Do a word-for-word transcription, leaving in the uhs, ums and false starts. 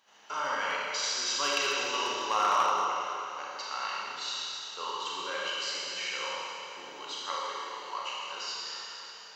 Alright, this might get a little loud at times. Those who have actually seen the show, who was probably the one watching this.